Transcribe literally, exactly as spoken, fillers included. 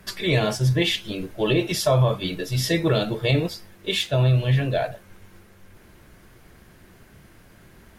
Duas crianças vestindo coletes salva-vidas e segurando remos estão em uma jangada.